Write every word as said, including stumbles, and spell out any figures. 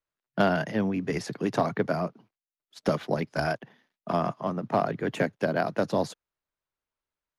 uh, and we basically talk about stuff like that uh, on the pod. Go check that out. That's also